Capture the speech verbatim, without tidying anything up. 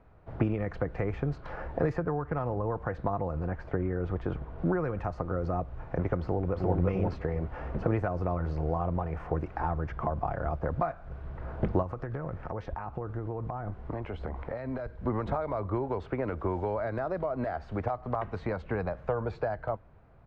meeting expectations, and they said they're working on a lower price model in the next three years, which is really when Tesla grows up and becomes a little bit more mainstream. seventy thousand dollars is a lot of money for the average car buyer out there, but love what they're doing. I wish Apple or Google would buy them. Interesting. And uh, we've been talking about Google, speaking of Google, and now they bought Nest. We talked about this yesterday, that thermostat company.